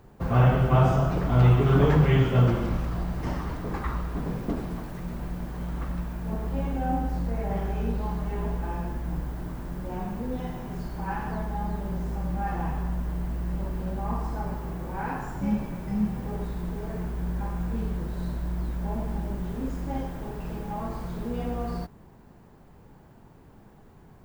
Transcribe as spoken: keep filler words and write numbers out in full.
Mari kita ang ikulong praise David. Porque não esperarei no meu ar, e a minha espada não me salvará, porque nós salvaste os aflitos, confundiste o que nós tínhamos.